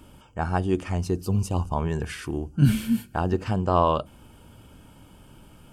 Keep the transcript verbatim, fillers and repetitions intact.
然后他去看一些宗教方面的书，然后就看到